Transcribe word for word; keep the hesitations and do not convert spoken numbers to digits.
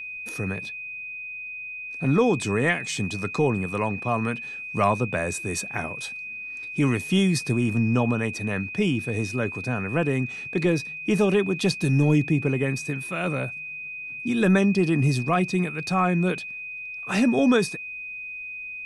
from it. And Lord's reaction to the calling of the Long Parliament rather bears this out. He refused to even nominate an M P for his local town of Reading because he thought it would just annoy people against him further. He lamented in his writing at the time that, "I am almost